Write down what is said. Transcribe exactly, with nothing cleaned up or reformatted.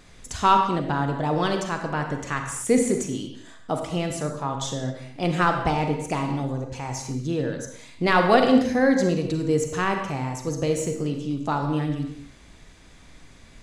talking about it, but I want to talk about the toxicity of cancel culture and how bad it's gotten over the past few years. Now, what encouraged me to do this podcast was basically, if you follow me on YouTube,